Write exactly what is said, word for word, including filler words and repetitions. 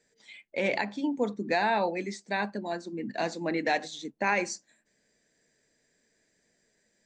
É, aqui em Portugal, eles tratam as, humi- as humanidades digitais